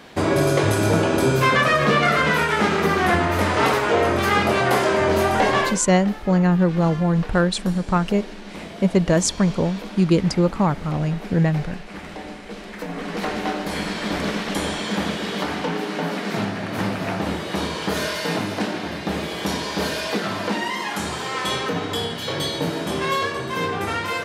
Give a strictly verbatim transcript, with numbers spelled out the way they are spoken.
she said, pulling out her well-worn purse from her pocket. If it does sprinkle, you get into a car, Polly, remember.